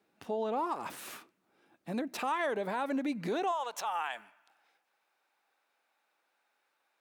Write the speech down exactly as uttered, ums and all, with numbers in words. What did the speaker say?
pull it off. And they're tired of having to be good all the time.